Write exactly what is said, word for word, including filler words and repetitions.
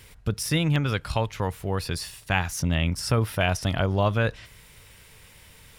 But seeing him as a cultural force is fascinating, so fascinating. I love it.